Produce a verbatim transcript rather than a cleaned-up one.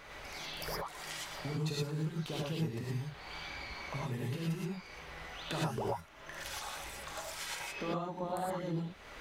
वो चैनल पर क्या क्या देते हैं और मैंने क्या दिया? तो आप